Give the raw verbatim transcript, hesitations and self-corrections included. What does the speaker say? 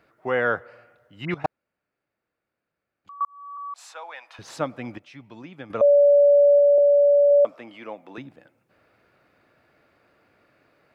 where you have so into something that you believe in, but something you don't believe in.